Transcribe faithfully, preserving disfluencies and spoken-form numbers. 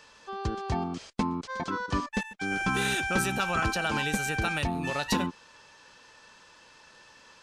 No si está borracha la Melissa, si está borracha.